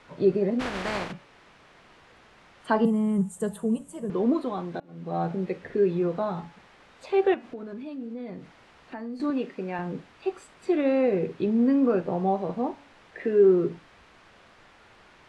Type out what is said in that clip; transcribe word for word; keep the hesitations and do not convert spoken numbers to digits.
얘기를 했는데 자기는 진짜 종이책을 너무 좋아한다는 거야. 근데 그 이유가 책을 보는 행위는 단순히 그냥 텍스트를 읽는 걸 넘어서서 그